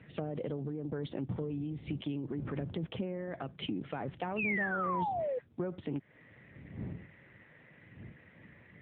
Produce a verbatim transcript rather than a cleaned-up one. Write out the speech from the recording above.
side, it'll reimburse employees seeking reproductive care up to five thousand dollars. Ropes and